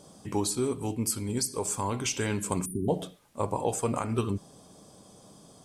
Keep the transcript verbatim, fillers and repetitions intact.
Die Busse wurden zunächst auf Fahrgestellen von Ford, aber auch von anderen